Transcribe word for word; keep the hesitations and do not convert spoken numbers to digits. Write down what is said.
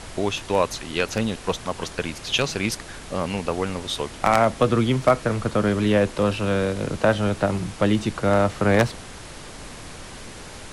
по ситуации и оценивать просто-напросто риск. Сейчас риск ну, довольно высокий. А по другим факторам, которые влияют тоже, та же там политика ФРС,